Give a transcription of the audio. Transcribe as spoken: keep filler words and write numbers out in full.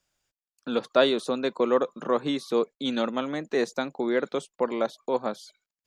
Los tallos son de color rojizo y normalmente están cubiertos por las hojas.